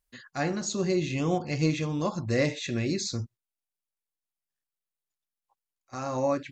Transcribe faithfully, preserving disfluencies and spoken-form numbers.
Aí na sua região é região Nordeste, não é isso? Ah, ótimo.